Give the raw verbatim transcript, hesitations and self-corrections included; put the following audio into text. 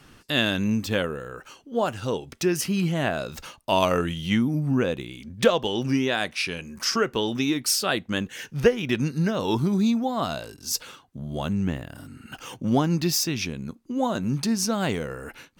And terror. What hope does he have? Are you ready? Double the action, triple the excitement. They didn't know who he was. One man, one decision, one desire.